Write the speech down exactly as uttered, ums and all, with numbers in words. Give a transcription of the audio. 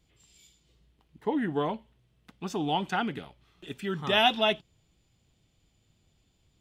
Told you, bro. That's a long time ago. If your huh. dad like